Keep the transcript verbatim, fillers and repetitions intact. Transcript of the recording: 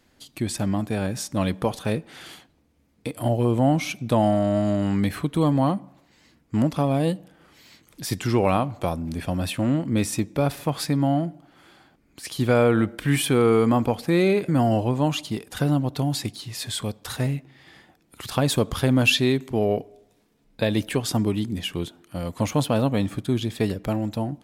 que ça m'intéresse dans les portraits. Et en revanche, dans mes photos à moi, mon travail, c'est toujours là, par des formations, mais c'est pas forcément ce qui va le plus euh, m'importer. Mais en revanche, ce qui est très important, c'est que ce soit très, que le travail soit pré-mâché pour la lecture symbolique des choses. Euh, quand je pense par exemple à une photo que j'ai faite il y a pas longtemps,